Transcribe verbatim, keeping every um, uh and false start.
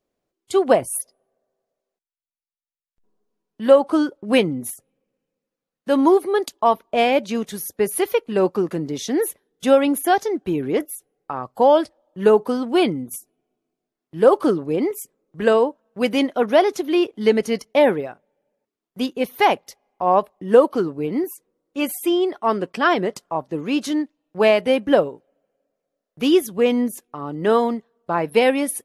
to west. Local winds. The movement of air due to specific local conditions during certain periods are called local winds. Local winds blow within a relatively limited area. The effect of local winds is seen on the climate of the region where they blow. These winds are known by various